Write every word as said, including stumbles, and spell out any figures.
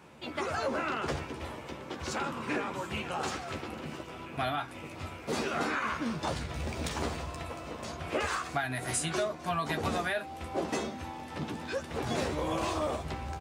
Sangra bonita. Vale, va. Vale, necesito, por lo que puedo ver...